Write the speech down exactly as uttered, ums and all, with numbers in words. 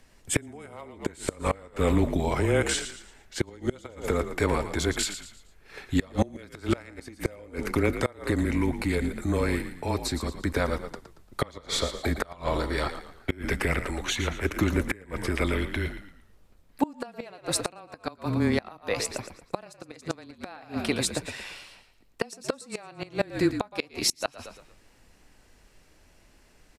Sen voi halutessaan ajatella lukuohjeeksi, se voi myös ajatella temaattiseksi. Ja mun mielestä se lähinnä sitä on, että kun ne tarkemmin lukien noi otsikot pitävät kasassa niitä alla olevia lyhyitä kertomuksia, että kyllä ne teemat sieltä löytyy. Puhutaan vielä tuosta rautakaupan myyjä Apesta, varastomiesnovellin päähenkilöstä. Tässä tosiaan niin löytyy paketista